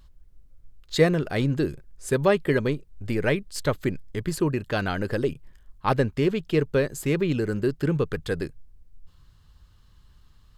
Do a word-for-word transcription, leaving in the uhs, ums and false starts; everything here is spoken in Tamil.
சேனல் ஐந்து செவ்வாய்க்கிழமை தி ரைட் ஸ்டஃப்பின் எபிசோடிற்கான அணுகலை அதன் தேவைக்கேற்ப சேவையிலிருந்து திரும்பப் பெற்றது.